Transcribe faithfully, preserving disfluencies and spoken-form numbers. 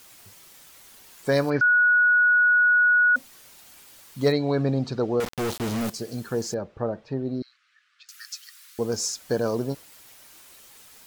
Family getting women into the workforce was meant to increase our productivity, which is meant to give all of us better living.